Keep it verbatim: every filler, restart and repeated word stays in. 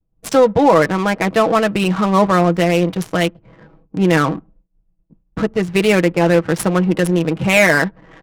so bored. I'm like, I don't want to be hungover all day and just like, you know, put this video together for someone who doesn't even care.